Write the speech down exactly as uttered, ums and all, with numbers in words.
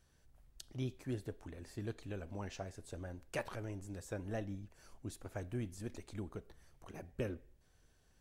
Les cuisses de poulet, c'est là qu'il a le moins cher cette semaine. quatre-vingt-dix-neuf cents la livre, ou si tu préfères deux virgule dix-huit le kilo. Écoute, pour la belle